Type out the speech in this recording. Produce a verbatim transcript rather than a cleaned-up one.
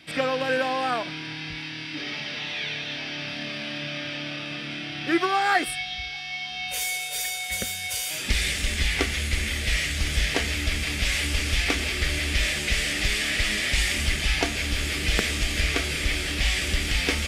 It's gonna let it all out. Evil Eyes!